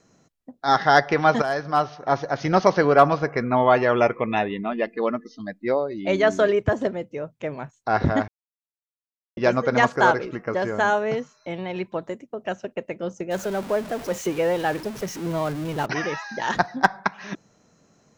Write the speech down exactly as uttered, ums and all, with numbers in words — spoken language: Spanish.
Ajá, ¿qué más da? Es más, as- así nos aseguramos de que no vaya a hablar con nadie, ¿no? Ya que bueno que se metió Ella y... solita se metió, ¿qué más? Ajá, ya no Entonces ya tenemos que dar sabes, ya explicación. sabes, en el hipotético caso que te consigas una puerta, pues sigue de largo, pues no, ni la mires, ya.